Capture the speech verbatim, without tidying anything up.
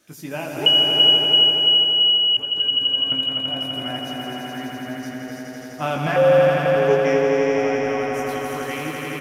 To see that. Uh, Matt. Okay. Uh, no, it's two for eight.